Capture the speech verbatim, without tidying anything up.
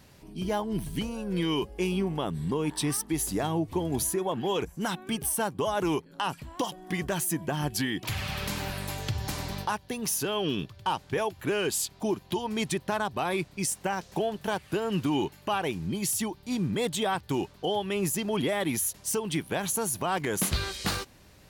E a um vinho em uma noite especial com o seu amor na Pizzadoro, a top da cidade. Atenção! A Belcrush Curtume de Tarabai está contratando para início imediato. Homens e mulheres, são diversas vagas.